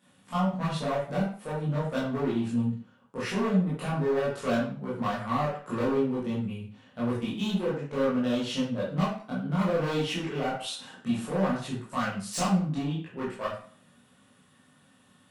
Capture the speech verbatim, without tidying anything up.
Found myself that foggy November evening, pursuing the Camberwell tram with my heart glowing within me, and with the eager determination that not another day should elapse before I should find some deed which was